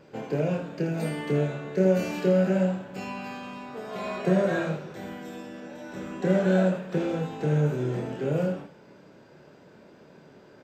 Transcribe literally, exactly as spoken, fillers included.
Da da da da da da da da da da da da.